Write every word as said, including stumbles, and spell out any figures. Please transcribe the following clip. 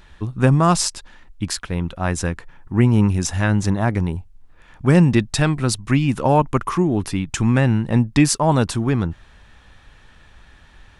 "There must," exclaimed Isaac, wringing his hands in agony. "When did Templars breathe aught but cruelty to men and dishonor to women?"